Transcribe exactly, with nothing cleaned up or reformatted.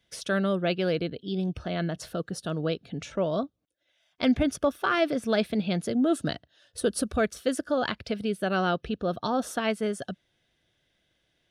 external regulated eating plan that's focused on weight control. And principle five is life-enhancing movement. So it supports physical activities that allow people of all sizes